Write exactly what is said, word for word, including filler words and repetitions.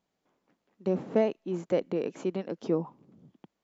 the fact is that the accident occurred